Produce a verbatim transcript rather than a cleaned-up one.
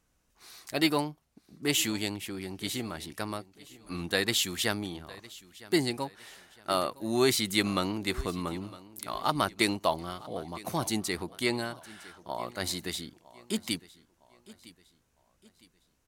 啊，你讲要修行修行，其实嘛是感觉毋知咧修啥物吼，变成讲。呃，有诶是入门入佛门，哦，啊嘛叮当啊，哦嘛看真侪佛经啊，哦，但是就是一直